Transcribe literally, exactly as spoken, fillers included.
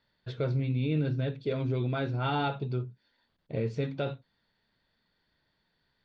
com as meninas, né? Porque é um jogo mais rápido, é, sempre tá